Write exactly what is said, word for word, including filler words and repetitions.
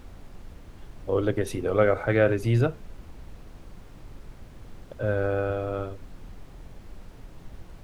اقول لك يا سيدي، اقول لك على حاجه لذيذه. آه